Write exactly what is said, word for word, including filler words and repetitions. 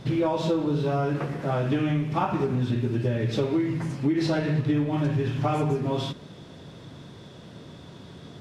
He also was uh, uh, doing popular music of the day, so we, we decided to do one of his probably most